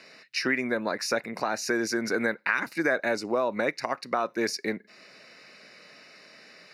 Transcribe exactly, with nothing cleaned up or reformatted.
treating them like second-class citizens. And then after that as well, Meg talked about this in